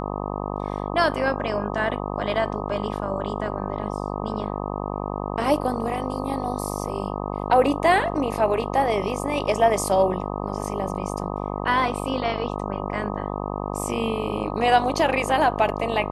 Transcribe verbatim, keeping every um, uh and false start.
No, te iba a preguntar cuál era tu peli favorita cuando eras niña. Ay, cuando era niña no sé. Ahorita mi favorita de Disney es la de Soul. No sé si la has visto. Ay, sí, la he visto, me encanta. Sí, me da mucha risa la parte en la